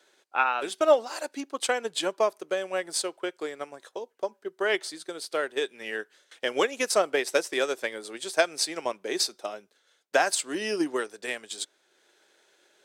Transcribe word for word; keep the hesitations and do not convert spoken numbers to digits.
Uh, There's been a lot of people trying to jump off the bandwagon so quickly, and I'm like, oh, pump your brakes. He's going to start hitting here. And when he gets on base, that's the other thing, is we just haven't seen him on base a ton. That's really where the damage is.